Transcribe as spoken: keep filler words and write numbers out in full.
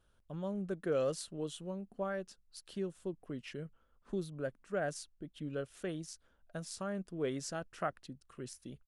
Among the girls was one quiet, skillful creature, whose black dress, peculiar face, and silent ways attracted Christie.